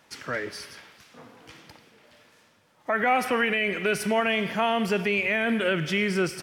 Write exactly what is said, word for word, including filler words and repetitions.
Christ. Our gospel reading this morning comes at the end of Jesus'